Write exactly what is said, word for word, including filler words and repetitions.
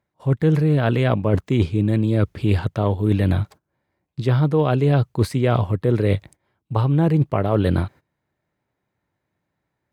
Hotel ᱨᱮ ᱟᱞᱮᱭᱟᱜ ᱵᱟᱹᱲᱛᱤ ᱦᱤᱱᱟᱹᱼᱱᱤᱭᱟᱹ ᱯᱷᱤ ᱦᱟᱛᱟᱣ ᱦᱩᱭ ᱞᱮᱱᱟ ᱡᱟᱦᱟᱸ ᱫᱚ ᱟᱞᱮᱭᱟᱜ ᱠᱩᱥᱤᱭᱟᱜ ᱦᱳᱴᱮᱞ ᱨᱮ ᱵᱷᱟᱵᱽᱱᱟ ᱨᱮᱧ ᱯᱟᱲᱟᱣ ᱞᱮᱱᱟ ᱾